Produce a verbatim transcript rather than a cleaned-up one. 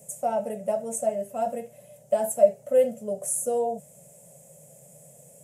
fabric, double-sided fabric. That's why print looks so